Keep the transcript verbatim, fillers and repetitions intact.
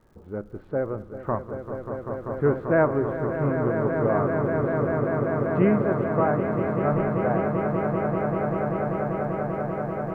That the seventh trumpet to establish the kingdom of God. Jesus Christ.